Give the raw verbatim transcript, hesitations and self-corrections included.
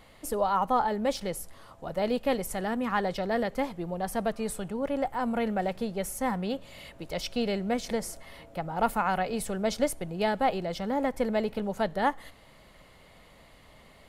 وأعضاء المجلس، وذلك للسلام على جلالته بمناسبة صدور الأمر الملكي السامي بتشكيل المجلس. كما رفع رئيس المجلس بالنيابة إلى جلالة الملك المفدى